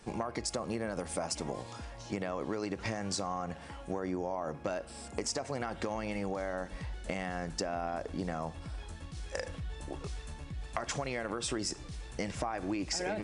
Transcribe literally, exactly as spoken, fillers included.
Markets don't need another festival. You know, it really depends on where you are, but it's definitely not going anywhere. And uh, you know, our twenty year anniversary is in five weeks.